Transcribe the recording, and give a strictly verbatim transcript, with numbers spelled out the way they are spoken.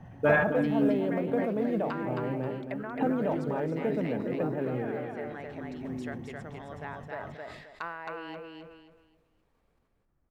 แต่ถ้าเป็นทะเลมันก็จะไม่มีดอกไม้นะถ้ามีดอกไม้มันก็จะเหมือนไม่เป็นทะเล constructed from all of that, but I